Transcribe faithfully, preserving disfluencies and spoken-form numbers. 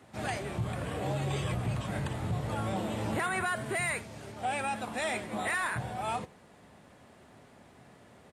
Tell me about the pig. Tell me about the pig. Yeah. Uh,